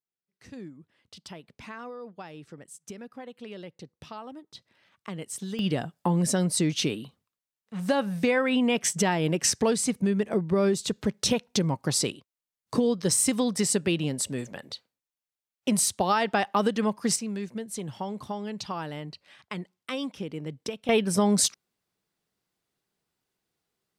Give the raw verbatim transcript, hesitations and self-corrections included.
coup to take power away from its democratically elected parliament and its leader, Aung San Suu Kyi. The very next day, an explosive movement arose to protect democracy, called the Civil Disobedience Movement. Inspired by other democracy movements in Hong Kong and Thailand, and anchored in the decades-long